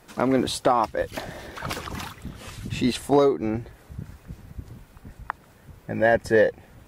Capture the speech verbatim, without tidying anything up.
I'm going to stop it. She's floating. And that's it.